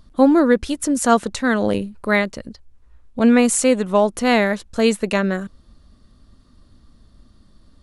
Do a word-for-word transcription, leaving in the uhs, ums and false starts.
Homer repeats himself eternally, granted. One may say that Voltaire plays the gamin.